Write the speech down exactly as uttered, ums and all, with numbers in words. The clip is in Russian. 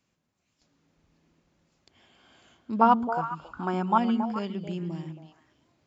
бабка моя маленькая любимая